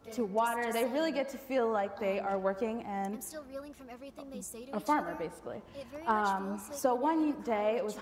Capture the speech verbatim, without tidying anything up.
to water. They really get to feel like they are working and I'm still reeling from everything they say to a farmer, basically. Um, so one day it was